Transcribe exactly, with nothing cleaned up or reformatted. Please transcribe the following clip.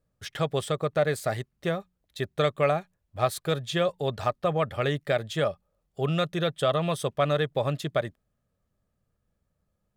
ପୃଷ୍ଠପୋଷକତାରେ ସାହିତ୍ୟ, ଚିତ୍ରକଳା, ଭାସ୍କର୍ଯ୍ୟ ଓ ଧାତବ ଢଳେଇ କାର୍ଯ୍ୟ ଉନ୍ନତିର ଚରମ ସୋପାନରେ ପହଞ୍ଚି ପାରି ।